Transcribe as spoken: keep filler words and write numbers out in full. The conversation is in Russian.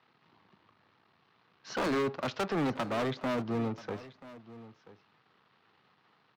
салют а что ты мне подаришь на одиннадцать